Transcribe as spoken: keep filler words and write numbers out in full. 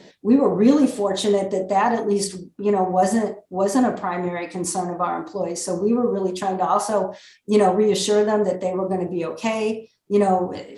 we were really fortunate that that at least, you know, wasn't, wasn't a primary concern of our employees. So we were really trying to also, you know, reassure them that they were going to be okay. You know,